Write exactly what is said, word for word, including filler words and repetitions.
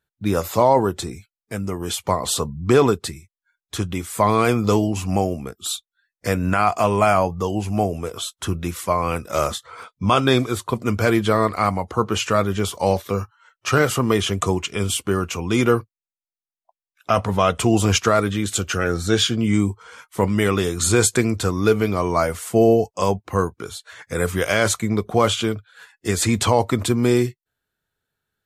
the authority and the responsibility to define those moments and not allow those moments to define us. My name is Clifton Pettyjohn. I'm a purpose strategist, author, transformation coach, and spiritual leader. I provide tools and strategies to transition you from merely existing to living a life full of purpose. And if you're asking the question, is he talking to me?